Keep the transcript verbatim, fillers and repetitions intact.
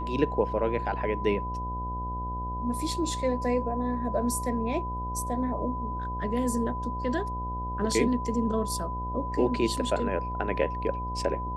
اجيلك وافرجك على الحاجات ديت. مفيش مشكلة. طيب أنا هبقى مستنياك. استنى هقوم أجهز اللابتوب كده علشان اوكي نبتدي ندور سوا. أوكي اوكي مفيش اتفقنا، مشكلة. يلا انا جايلك، يلا سلام.